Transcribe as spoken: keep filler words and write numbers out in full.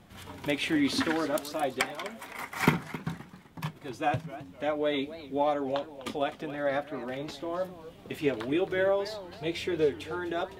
Make sure you store it upside down, because that, that way water won't collect in there after a rainstorm. If you have wheelbarrows, make sure they're turned up